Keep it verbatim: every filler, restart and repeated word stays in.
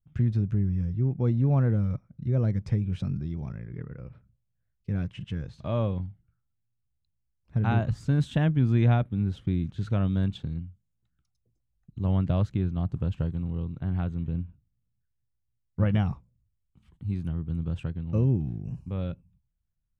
Preview to the preview, yeah. You well, you wanted a you got like a take or something that you wanted to get rid of, get out your chest. Oh, I, since Champions League happened this week, just gotta mention, Lewandowski is not the best striker in the world and hasn't been. Right now, he's never been the best striker in the world. Oh, but